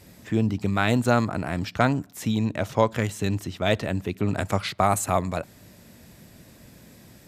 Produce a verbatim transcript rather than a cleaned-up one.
führen, die gemeinsam an einem Strang ziehen, erfolgreich sind, sich weiterentwickeln und einfach Spaß haben, weil